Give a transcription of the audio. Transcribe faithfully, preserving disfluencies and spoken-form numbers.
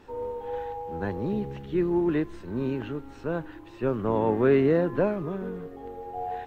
На нитке улиц нижутся все новые дома.